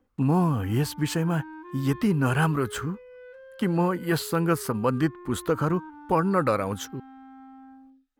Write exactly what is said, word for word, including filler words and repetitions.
म यस विषयमा यति नराम्रो छु कि म यससँग सम्बन्धित पुस्तकहरू पढ्न डराउँछु।